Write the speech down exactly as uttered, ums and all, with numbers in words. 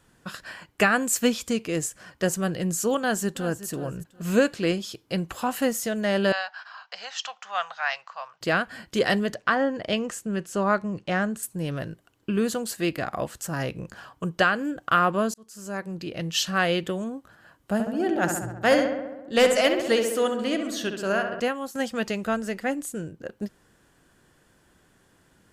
ganz wichtig ist, dass man in so einer Situation wirklich in professionelle Hilfsstrukturen reinkommt, ja, die einen mit allen Ängsten, mit Sorgen ernst nehmen, Lösungswege aufzeigen und dann aber sozusagen die Entscheidung bei mir lassen. Weil letztendlich so ein Lebensschützer, der muss nicht mit den Konsequenzen